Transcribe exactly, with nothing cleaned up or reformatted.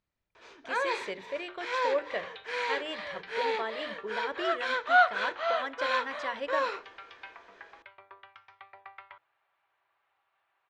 किसी सिरफिरे को छोड़कर हरे धब्बों वाली गुलाबी रंग की कार कौन चलाना चाहेगा?